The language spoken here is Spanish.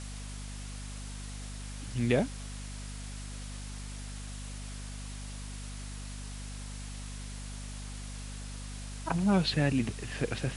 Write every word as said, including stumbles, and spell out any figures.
¿Ya? Ah, o sea, lit- o sea,